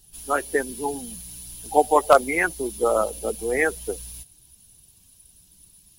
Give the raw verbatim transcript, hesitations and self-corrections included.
nós temos um, um comportamento da, da doença